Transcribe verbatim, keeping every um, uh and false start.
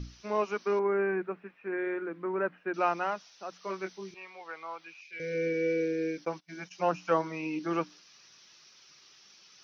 może były dosyć, był lepszy dla nas, aczkolwiek później mówię, no gdzieś tą fizycznością i dużo